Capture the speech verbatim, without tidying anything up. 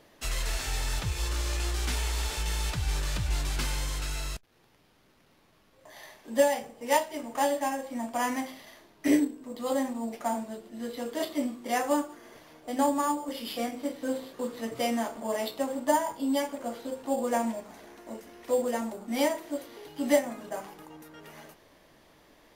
Здравей, сега ще ви покажа как да си направим подводен вулкан. За, за целта ще ни трябва едно малко шишенце с оцветена гореща вода и някакъв съд по-голям по-голям от нея с студена вода.